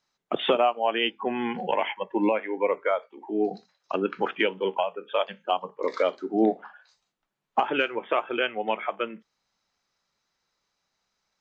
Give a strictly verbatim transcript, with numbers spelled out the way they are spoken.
अस्सलामु अलैकुम व रहमतुल्लाहि व बरकातुहू। हज़रत मुफ्ती अब्दुल कादिर साहिब दामत बरकातुहू, अहलन व सहलन व मरहबन।